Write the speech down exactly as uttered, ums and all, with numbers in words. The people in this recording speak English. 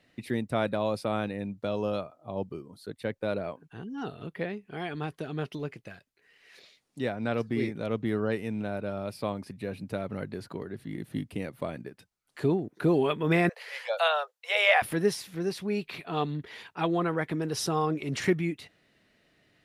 featuring Ty Dolla Sign and Bella Albu. So check that out. Oh, okay. All right. I'm gonna have to, I'm gonna have to look at that. Yeah. And that'll Sweet. be, that'll be right in that uh, song suggestion tab in our Discord if you, if you can't find it. Cool. Cool. Well, man. Uh, yeah. Yeah. For this, for this week, um, I want to recommend a song in tribute